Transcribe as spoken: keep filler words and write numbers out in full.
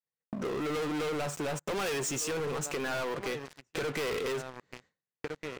lo, lo, las, las tomas de decisiones más que nada, porque creo que es